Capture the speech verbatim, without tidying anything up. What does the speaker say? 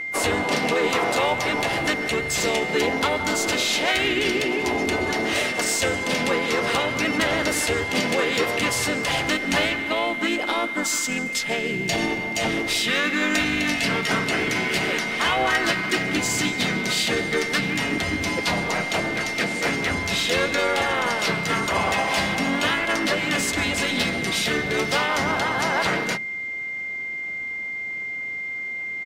Simple way of talking that puts all the others to shame. A certain way of hugging and a certain way of kissing that make all the others seem tame. Sugary, how I like to kiss you, sugary. Sugar, night and day to squeeze you, sugar.